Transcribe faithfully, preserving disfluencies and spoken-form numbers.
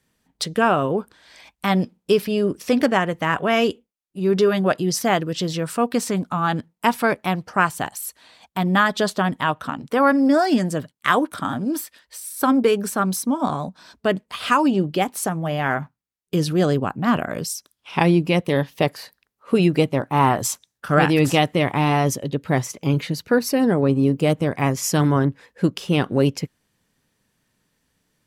to go. And if you think about it that way, you're doing what you said, which is you're focusing on effort and process and not just on outcome. There are millions of outcomes, some big, some small, but how you get somewhere is really what matters. How you get there affects who you get there as. Correct. Whether you get there as a depressed, anxious person or whether you get there as someone who can't wait to